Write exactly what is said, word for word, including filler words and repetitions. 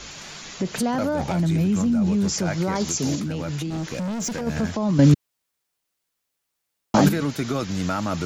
The clever and amazing use of lighting made the musical performance. Od wielu tygodni mama